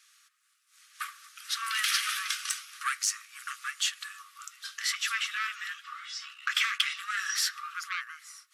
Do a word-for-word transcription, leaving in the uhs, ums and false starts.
Sorry, Brexit, you've not mentioned it. The situation I'm in, I can't get any worse. It was like this.